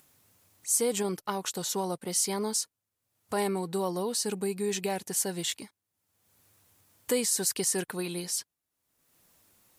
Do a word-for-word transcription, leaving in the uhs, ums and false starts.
Sėdžiu ant aukšto suolo prie sienos, paėmiau du alaus ir baigiu išgerti saviškį. Tai suskis ir kvailys.